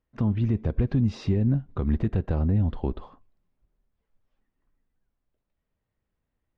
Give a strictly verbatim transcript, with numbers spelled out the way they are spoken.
vit l'état platonicienne comme l'était attardée entre autres.